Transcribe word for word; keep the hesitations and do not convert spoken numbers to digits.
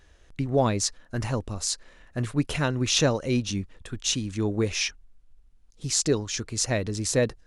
Be wise and help us, and if we can, we shall aid you to achieve your wish." He still shook his head as he said,